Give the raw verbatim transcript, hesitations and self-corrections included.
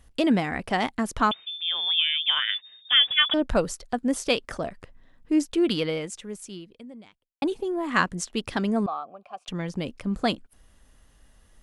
in America as possible. A post of the state clerk, whose duty it is to receive in the neck anything that happens to be coming along when customers make complaints.